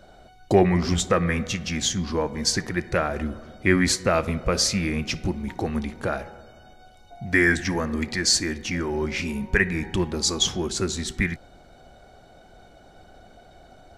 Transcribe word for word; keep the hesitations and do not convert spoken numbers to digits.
Como justamente disse o jovem secretário, eu estava impaciente por me comunicar. Desde o anoitecer de hoje, empreguei todas as forças espirituais